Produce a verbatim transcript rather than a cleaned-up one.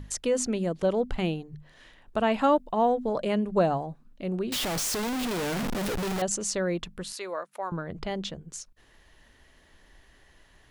This gives me a little pain, but I hope all will end well, and we shall soon hear if it be necessary to pursue our former intentions.